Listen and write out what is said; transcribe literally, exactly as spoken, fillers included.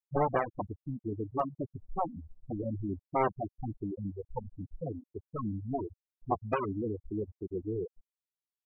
Thereby to defeat was a great disappointment to one who had served his country in the Republican state for so many years with very little political reward.